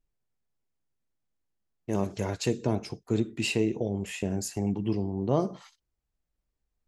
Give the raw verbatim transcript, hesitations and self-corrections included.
Ya gerçekten çok garip bir şey olmuş yani senin bu durumunda.